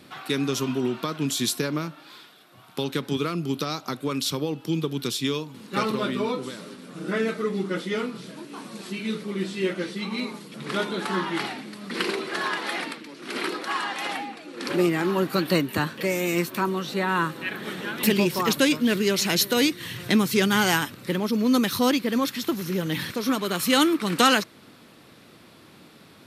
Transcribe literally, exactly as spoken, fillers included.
que hem desenvolupat un sistema pel que podran votar a qualsevol punt de votació que trobin obert. Res de provocacions, sigui el policia que sigui, nosaltres tranquils. Mira, muy contenta, que estamos ya feliz. Estoy nerviosa, estoy emocionada. Queremos un mundo mejor y queremos que esto funcione. Esto es una votación con todas las...